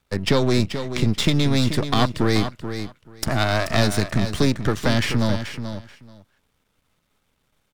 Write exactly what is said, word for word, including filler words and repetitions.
Joey continuing to operate uh, as a complete professional